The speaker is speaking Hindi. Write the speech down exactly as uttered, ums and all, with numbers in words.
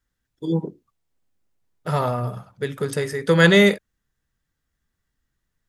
तो हाँ बिल्कुल सही सही, तो मैंने